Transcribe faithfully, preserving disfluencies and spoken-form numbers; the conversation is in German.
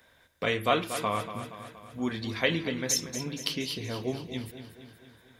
Bei Wallfahrten wurde die Heilige Messe um die Kirche herum im